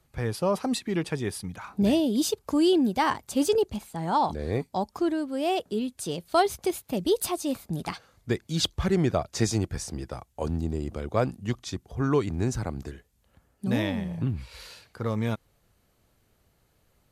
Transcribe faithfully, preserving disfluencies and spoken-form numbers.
에서 삼십 위를 차지했습니다. 네, 이십구 위입니다. 재진입했어요. 네. 어크루브의 일집 퍼스트 스텝이 차지했습니다. 네, 이십팔 위입니다. 재진입했습니다. 언니네 이발관 육 집 홀로 있는 사람들. 네, 음. 그러면